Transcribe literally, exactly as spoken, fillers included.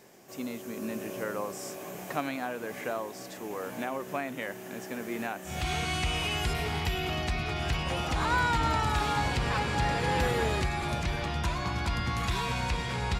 Teenage Mutant Ninja Turtles Coming Out of Their Shells tour. Now we're playing here, and it's gonna be nuts.